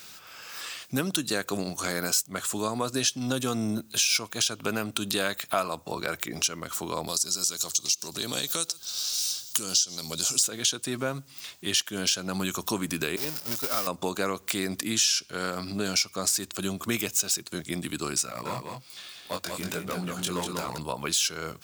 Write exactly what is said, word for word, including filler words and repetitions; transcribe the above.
Nem tudják a munkahelyen ezt megfogalmazni, és nagyon sok esetben nem tudják állampolgárként sem megfogalmazni az ezzel kapcsolatos problémáikat, különösen nem Magyarország esetében, és különösen nem mondjuk a Covid idején, amikor állampolgárokként is nagyon sokan szét vagyunk, még egyszer szét vagyunk individualizálva. A tekintetben, hogy a lockdown van, vagyis